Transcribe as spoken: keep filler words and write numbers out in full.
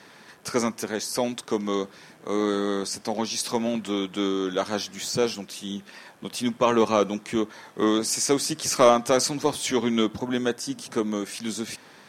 très intéressante, comme euh, euh, cet enregistrement de, de La Rage du Sage dont il, dont il nous parlera. Donc euh, euh, c'est ça aussi qui sera intéressant de voir sur une problématique comme euh, philosophie